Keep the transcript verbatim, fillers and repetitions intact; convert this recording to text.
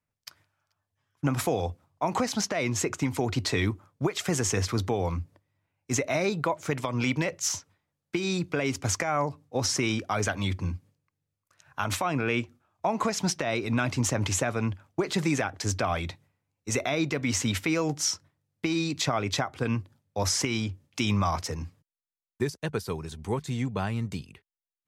Number four. On Christmas Day in sixteen forty-two, which physicist was born? Is it A. Gottfried von Leibniz, B. Blaise Pascal, or C. Isaac Newton? And finally, on Christmas Day in nineteen seventy-seven, which of these actors died? Is it A. W C Fields, B. Charlie Chaplin, or C. Dean Martin? This episode is brought to you by Indeed.